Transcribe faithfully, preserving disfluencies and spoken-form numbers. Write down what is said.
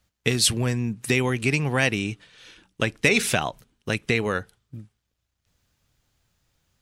is when they were getting ready, like they felt like they were